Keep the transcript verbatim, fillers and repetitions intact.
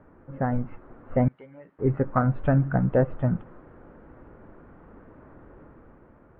Science. Sentinel is a constant contestant.